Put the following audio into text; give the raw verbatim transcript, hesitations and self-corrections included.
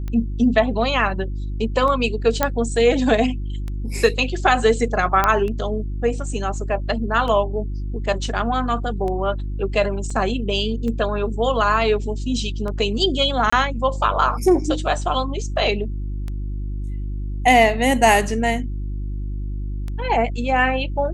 envergonhada. Então, amigo, o que eu te aconselho é, você tem que fazer esse trabalho, então pensa assim, nossa, eu quero terminar logo, eu quero tirar uma nota boa, eu quero me sair bem, então eu vou lá, eu vou fingir que não tem ninguém lá e vou falar, como se eu estivesse falando no espelho. É verdade, né? É, e aí, com